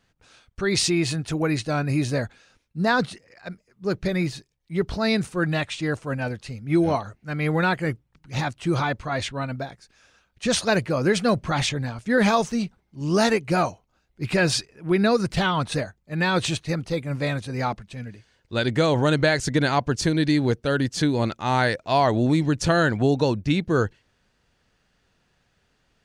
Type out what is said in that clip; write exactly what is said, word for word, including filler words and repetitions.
preseason to what he's done. He's there. Now, look, Penny's, you're playing for next year for another team. You yeah. are. I mean, we're not going to have two high-priced running backs. Just let it go. There's no pressure now. If you're healthy, let it go because we know the talent's there, and now it's just him taking advantage of the opportunity. Let it go. Running backs are getting an opportunity with thirty-two on I R. When we return, we'll go deeper